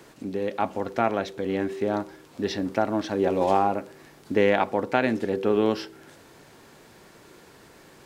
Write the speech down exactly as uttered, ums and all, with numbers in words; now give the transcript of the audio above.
de aportar la experiencia, de sentarnos a dialogar, de aportar entre todos